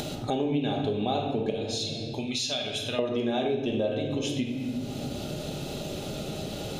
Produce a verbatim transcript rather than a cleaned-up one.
ha nominato Marco Grassi commissario straordinario della ricostituzione